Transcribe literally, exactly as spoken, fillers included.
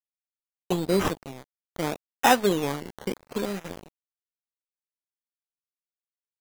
invisible for everyone to hear him.